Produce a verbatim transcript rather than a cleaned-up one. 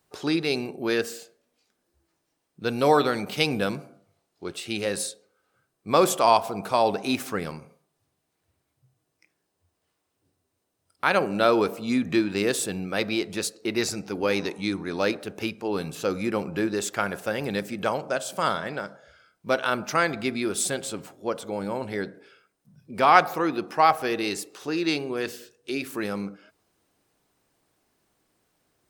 pleading with the northern kingdom, which he has most often called Ephraim. I don't know if you do this, and maybe it just it isn't the way that you relate to people, and so you don't do this kind of thing. And if you don't, that's fine. But I'm trying to give you a sense of what's going on here. God, through the prophet, is pleading with Ephraim.